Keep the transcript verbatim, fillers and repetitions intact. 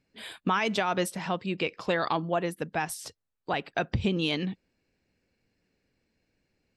My job is to help you get clear on what is the best like opinion